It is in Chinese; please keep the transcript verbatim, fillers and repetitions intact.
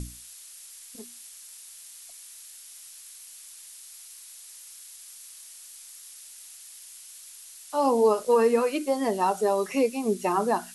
哦，我我有一点点了解，我可以跟你讲讲。